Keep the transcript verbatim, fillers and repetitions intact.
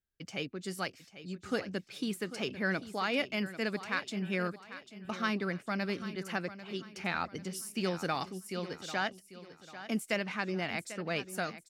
tape, which is like you put the piece of tape here and apply it instead of attaching here behind or in front of it. You just have a tape tab that just seals it off, seals it shut instead of having that extra weight. So